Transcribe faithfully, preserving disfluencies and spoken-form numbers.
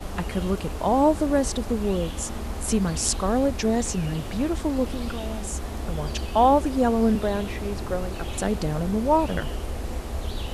I could look at all the rest of the woods, see my scarlet dress and my beautiful looking grass, and watch all the yellow and brown trees growing upside down in the water.